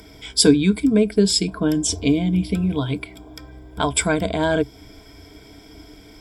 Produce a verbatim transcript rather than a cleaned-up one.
So you can make this sequence anything you like. I'll try to add a